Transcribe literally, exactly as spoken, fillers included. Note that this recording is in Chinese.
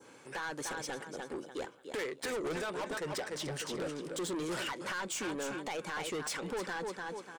大家的想象可能不一样。对，这个文章他不肯讲清楚的，就是你喊他去呢，带他去，强迫他